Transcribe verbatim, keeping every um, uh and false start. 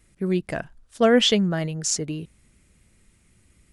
Eureka, flourishing mining city.